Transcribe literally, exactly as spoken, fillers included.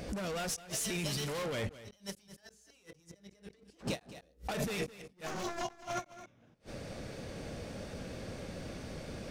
No, last time I see he's in Norway. And if he does see it, he's going to get a big kick at it. I think... Yeah.